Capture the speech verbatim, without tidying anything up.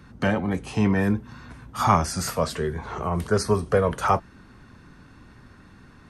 bent when it came in. Ah, this is frustrating. Um, this was bent up top.